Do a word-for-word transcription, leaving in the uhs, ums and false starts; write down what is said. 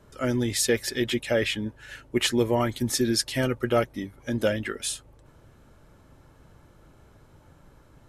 only sex education, which Levine considers counterproductive and dangerous.